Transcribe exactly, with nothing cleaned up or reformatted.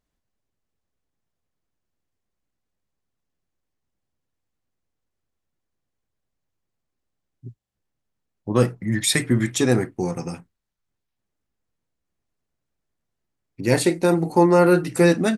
O da yüksek bir bütçe demek bu arada. Gerçekten bu konularda dikkat etmen